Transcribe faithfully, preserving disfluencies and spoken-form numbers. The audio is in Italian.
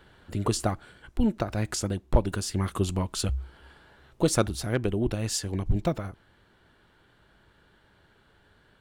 in questa puntata extra del podcast di Marcos Box. Questa sarebbe dovuta essere una puntata